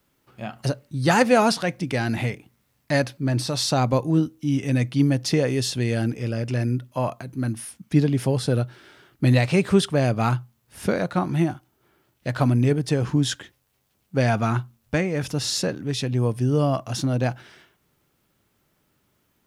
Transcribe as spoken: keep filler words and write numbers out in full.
Ja. Altså, jeg vil også rigtig gerne have, at man så zapper ud i energimateriesfæren eller et eller andet, og at man vitterligt fortsætter. Men jeg kan ikke huske, hvad jeg var, før jeg kom her. Jeg kommer næppe til at huske, hvad jeg var bagefter selv, hvis jeg lever videre og sådan noget der.